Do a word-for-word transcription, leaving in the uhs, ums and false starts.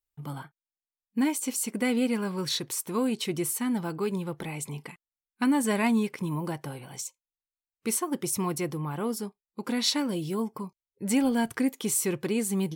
была. Настя всегда верила в волшебство и чудеса новогоднего праздника. Она заранее к нему готовилась. Писала письмо Деду Морозу, украшала елку, делала открытки с сюрпризами